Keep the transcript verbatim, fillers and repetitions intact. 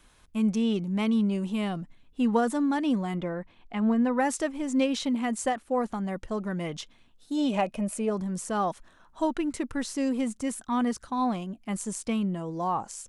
Indeed, many knew him. He was a money-lender, and when the rest of his nation had set forth on their pilgrimage, he had concealed himself, hoping to pursue his dishonest calling and sustain no loss.